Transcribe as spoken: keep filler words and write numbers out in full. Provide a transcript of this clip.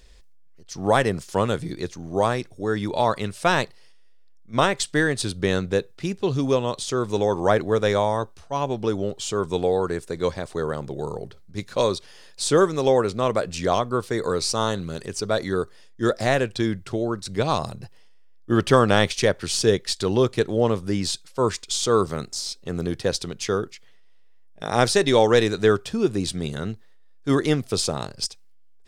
It's right in front of you. It's right where you are. In fact, my experience has been that people who will not serve the Lord right where they are probably won't serve the Lord if they go halfway around the world, because serving the Lord is not about geography or assignment. It's about your, your attitude towards God. We return to Acts chapter six to look at one of these first servants in the New Testament church. I've said to you already that there are two of these men who are emphasized.